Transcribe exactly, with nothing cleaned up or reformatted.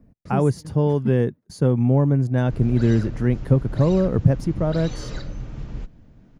I was told that so Mormons now can either is it drink Coca-Cola or Pepsi products?